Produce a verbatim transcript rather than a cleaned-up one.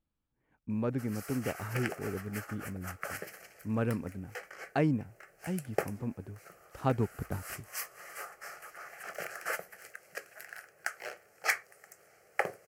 ꯃꯗꯨꯒꯤ ꯃꯇꯨꯡꯗ ꯑꯍꯜ ꯑꯣꯏꯔꯕ ꯅꯨꯄꯤ ꯑꯃ ꯂꯥꯛꯈꯤ, ꯃꯔꯝ ꯑꯗꯨꯅ ꯑꯩꯅ ꯑꯩꯒꯤ ꯐꯝꯐꯝ ꯑꯗꯨ ꯊꯥꯗꯣꯛꯄ ꯇꯥꯈꯤ꯫